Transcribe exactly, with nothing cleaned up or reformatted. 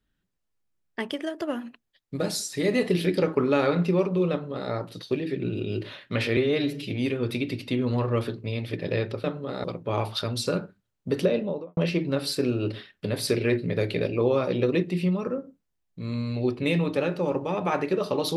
اكيد لا طبعا. بس هي ديت الفكرة كلها. وانت برضو لما بتدخلي في المشاريع الكبيرة وتيجي تكتبي مرة في اتنين في تلاتة في أربعة في خمسة، بتلاقي الموضوع ماشي بنفس ال... بنفس الريتم ده كده، اللي هو اللي غلطتي فيه مرة مم، واتنين وتلاتة وأربعة بعد كده خلاص